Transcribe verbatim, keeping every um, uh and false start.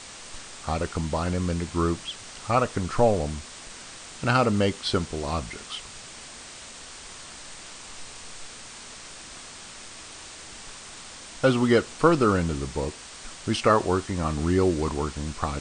how to combine them into groups, how to control them, and how to make simple objects. As we get further into the book, we start working on real woodworking projects.